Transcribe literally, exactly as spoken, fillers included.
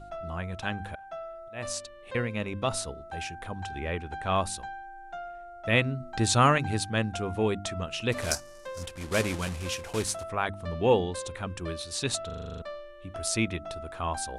lying at anchor, lest, hearing any bustle, they should come to the aid of the castle. Then, desiring his men to avoid too much liquor, and to be ready when he should hoist the flag from the walls to come to his assistance, he proceeded to the castle.